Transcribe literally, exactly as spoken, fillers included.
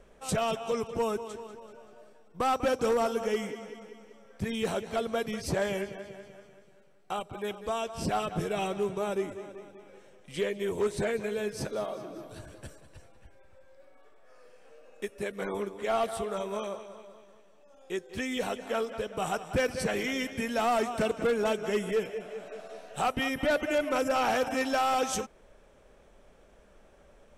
शाकुल पहुंच बाबे दोवाल गई त्री हकल मेरी सैन अपने बादशाह भिरानू मारी यानी हुसैन अलैहिस्सलाम। इत्थे मैं हुण क्या सुनावा, त्री हकल ते बहत्तर शहीद इलाज तड़पे लग गई है। हबीब इब्ने मज़ाहिद इलाज